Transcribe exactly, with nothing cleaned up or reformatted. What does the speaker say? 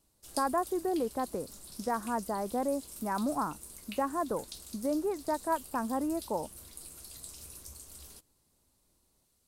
ᱥᱟᱫᱟᱥᱤᱫᱟᱹ ᱞᱮᱠᱟᱛᱮ ᱡᱟᱦᱟᱸ ᱡᱟᱭᱜᱟ ᱨᱮ ᱧᱟᱢᱚᱜᱼᱟ ᱡᱟᱦᱟᱸ ᱫᱚ ᱡᱮᱜᱮᱫ ᱡᱟᱠᱟᱛ ᱥᱟᱸᱜᱷᱟᱨᱤᱭᱟᱹ ᱠᱚ